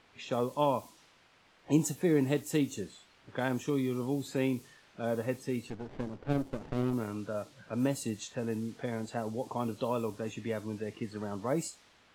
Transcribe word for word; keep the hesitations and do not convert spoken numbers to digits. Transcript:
show are interfering head teachers. Okay, I'm sure you'll have all seen uh, the head teacher that's sent a pamphlet home and uh, a message telling parents how what kind of dialogue they should be having with their kids around race.